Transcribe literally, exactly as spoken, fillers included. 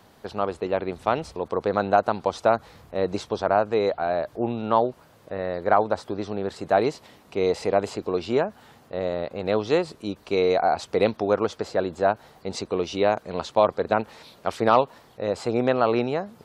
Les noves de llar d'infants, el proper mandat Amposta eh, disposarà d'un nou eh, grau d'estudis universitaris que serà de psicologia eh, en Euses i que esperem poder-lo especialitzar en psicologia en l'esport. Per tant, al final eh, seguim en la línia